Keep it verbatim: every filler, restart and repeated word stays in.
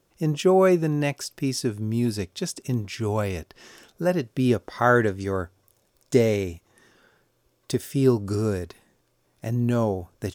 Enjoy the next piece of music. Just enjoy it. Let it be a part of your day to feel good and know that